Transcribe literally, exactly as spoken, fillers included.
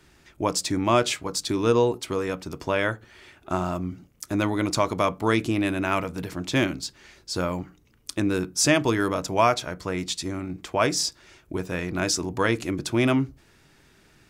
What's too much, what's too little, it's really up to the player. Um, and then we're going to talk about breaking in and out of the different tunes. So in the sample you're about to watch, I play each tune twice with a nice little break in between them.